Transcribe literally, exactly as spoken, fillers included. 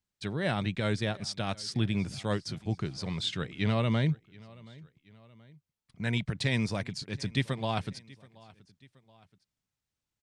around, he goes out and starts slitting the throats of hookers on the street. You know what I mean? You know what I mean? You know what I mean? And then he pretends like it's it's a different life. It's